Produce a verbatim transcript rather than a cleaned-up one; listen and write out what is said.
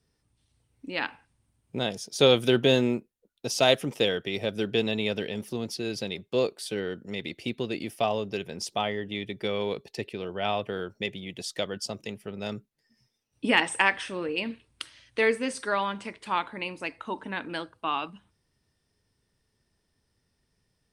Yeah. Nice. So have there been, aside from therapy, have there been any other influences, any books or maybe people that you followed that have inspired you to go a particular route or maybe you discovered something from them? Yes, actually. There's this girl on TikTok, her name's like Coconut Milk Bob.